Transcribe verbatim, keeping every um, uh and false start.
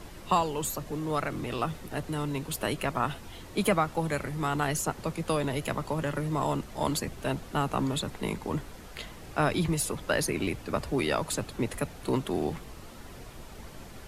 hallussa kuin nuoremmilla. Että ne on niinku sitä ikävää, ikävää kohderyhmää näissä. Toki toinen ikävä kohderyhmä on, on sitten nämä tämmöiset niinku, ä, ihmissuhteisiin liittyvät huijaukset, mitkä tuntuu